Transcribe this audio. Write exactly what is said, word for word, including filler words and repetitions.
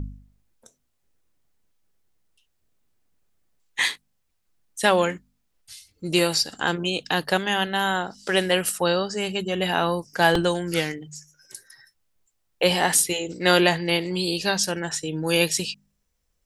Sabor. Dios, a mí acá me van a prender fuego si es que yo les hago caldo un viernes. Es así, no, las nen, mis hijas son así, muy exigentes.